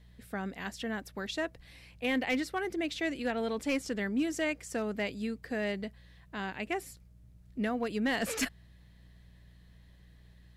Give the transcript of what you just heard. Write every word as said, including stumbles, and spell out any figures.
from Astronauts Worship. And I just wanted to make sure that you got a little taste of their music so that you could, uh, I guess, know what you missed.